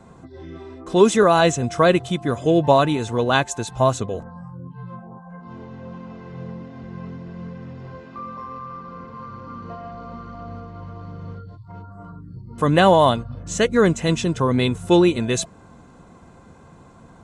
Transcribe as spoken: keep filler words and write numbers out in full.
Close your eyes and try to keep your whole body as relaxed as possible. From now on, set your intention to remain fully in this